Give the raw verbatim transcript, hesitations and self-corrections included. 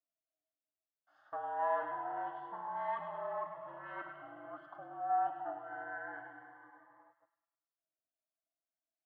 Salus adut virtus quoque.